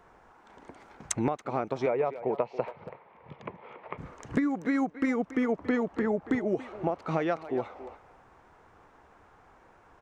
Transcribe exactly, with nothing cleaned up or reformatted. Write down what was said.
Matkahan tosiaan jatkuu tässä. Piu piu piu piu piu piu piu. Matkahan jatkuu.